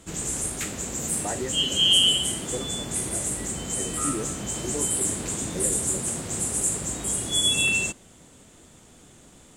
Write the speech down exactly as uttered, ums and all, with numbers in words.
varias de las fueron consideradas, se decide uno que